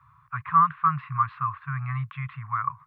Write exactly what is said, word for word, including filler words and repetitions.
I can't fancy myself doing any duty well.